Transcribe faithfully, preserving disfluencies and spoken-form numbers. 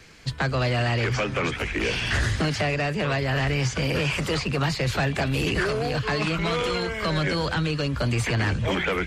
Paco Valladares. Que falta nos hacía. Muchas gracias, Valladares. Eh, tú sí que me haces falta, mi hijo mío. Alguien como tú, como tú, amigo incondicional. Vamos a ver